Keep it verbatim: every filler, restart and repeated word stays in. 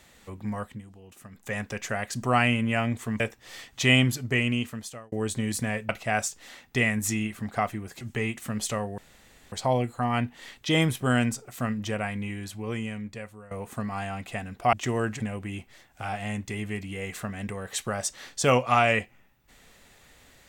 Mark Newbold from Fantha Tracks, Brian Young from Fifth, James Bainey from Star Wars Newsnet podcast, Dan Z from Coffee with Bait from Star Wars Holocron, James Burns from Jedi News, William Devereaux from Ion Cannon Pod, George Kenobi, uh, and David Ye from Endor Express. So I